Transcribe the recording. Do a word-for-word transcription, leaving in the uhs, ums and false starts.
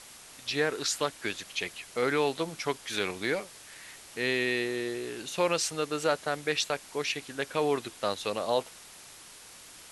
ciğer ıslak gözükecek. Öyle oldu mu çok güzel oluyor. Ee, sonrasında da zaten beş dakika o şekilde kavurduktan sonra alt